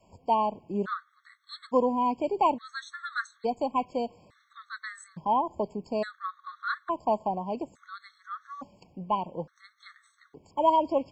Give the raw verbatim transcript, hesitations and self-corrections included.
در ایران گروه هکری در گذشته هم مسئولیت هک ها خطوط و کارخانه‌های فولاد ایران را بر عهده گرفته بود. اما همطور